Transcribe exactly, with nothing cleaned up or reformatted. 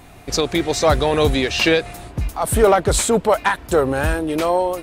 until people start going over your shit. I feel like a super actor, man, you know?